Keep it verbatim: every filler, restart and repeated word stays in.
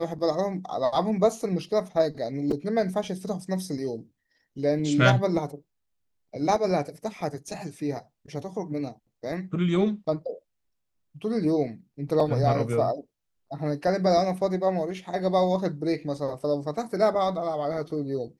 بحب ألعبهم ألعبهم بس المشكلة في حاجة إن الاتنين ما ينفعش يتفتحوا في نفس اليوم. لأن اشمعنى؟ اللعبة اللي هت... اللعبة اللي هتفتحها هتتسحل فيها، مش هتخرج منها، فاهم؟ طول اليوم؟ فأنت طول اليوم أنت لو يا نهار يعني ف... ابيض. احنا هنتكلم بقى لو أنا فاضي بقى موريش حاجة بقى واخد بريك مثلا، فلو فتحت لعبة أقعد ألعب عليها طول اليوم.